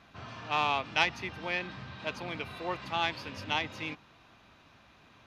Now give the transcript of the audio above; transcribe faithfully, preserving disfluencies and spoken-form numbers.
Uh, nineteenth win. That's only the fourth time since nineteen